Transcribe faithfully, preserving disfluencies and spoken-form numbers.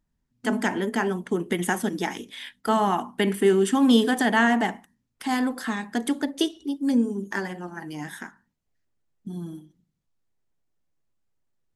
จำกัดเรื่องการลงทุนเป็นซะส่วนใหญ่ก็เป็นฟิลช่วงนี้ก็จะได้แบบแค่ลูกค้ากระจุกกระจิกนิดนึงอะไรประมาณเนี้ยค่ะอืม